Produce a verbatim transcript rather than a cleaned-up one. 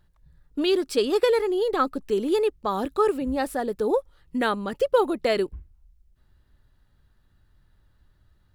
మీరు చెయ్యగలరని నాకు తెలియని పార్కూర్ విన్యాసాలతో నా మతి పోగొట్టారు!